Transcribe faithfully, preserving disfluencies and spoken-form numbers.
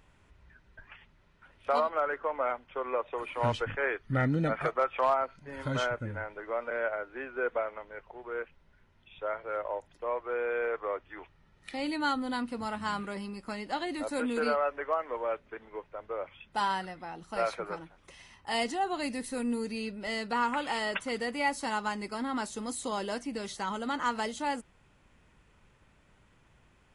سلام علیکم و رحمت الله. صبح شما بخیر. ممنونم. خدمت شما هستیم بینندگان عزیز برنامه خوب شهر آفتاب رادیو. خیلی ممنونم که ما رو همراهی میکنید آقای دکتر نوری. شنوندگان رو باید میگفتم ببخشید. بله بله خواهش میکنم. جناب آقای دکتر نوری، به هر حال تعدادی از شنوندگان هم از شما سوالاتی داشتن. حالا من اولیش رو از